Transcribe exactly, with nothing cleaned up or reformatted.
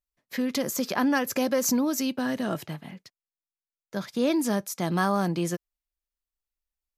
fühlte es sich an, als gäbe es nur sie beide auf der Welt. Doch jenseits der Mauern dieses